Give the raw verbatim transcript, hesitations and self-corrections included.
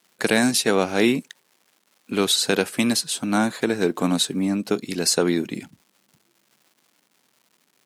Creencia Bahá'í: los serafines son ángeles del conocimiento y la sabiduría.